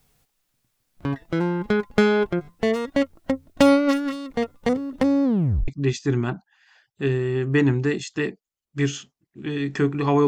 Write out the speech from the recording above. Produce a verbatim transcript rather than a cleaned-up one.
Gerçekleştirmen. Ee, benim de işte bir e, köklü hava